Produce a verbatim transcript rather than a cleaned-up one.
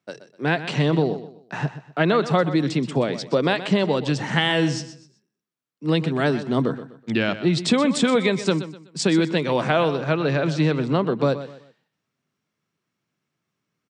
uh, Matt Campbell, I know it's hard to beat a team twice, but Matt Campbell just has Lincoln Riley's number. Yeah. He's two and two against him. So you would think, oh, how, how do they, how does he have his number? But